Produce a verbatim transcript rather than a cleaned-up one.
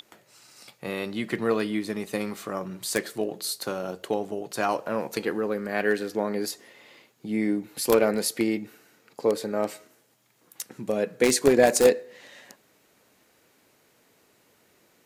And you can really use anything from six volts to twelve volts out. I don't think it really matters as long as you slow down the speed close enough. But basically that's it.